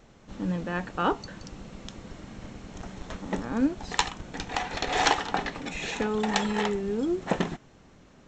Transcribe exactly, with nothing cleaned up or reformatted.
and then back up, and show you